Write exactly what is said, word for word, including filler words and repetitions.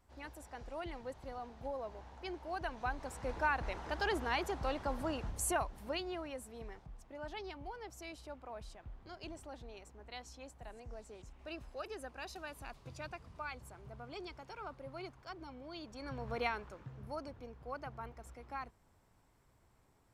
Сняться с контрольным выстрелом в голову, пин-кодом банковской карты, который знаете только вы. Все, вы неуязвимы. С приложением Mono все еще проще, ну или сложнее, смотря с чьей стороны глазеть. При входе запрашивается отпечаток пальца, добавление которого приводит к одному единому варианту – вводу пин-кода банковской карты.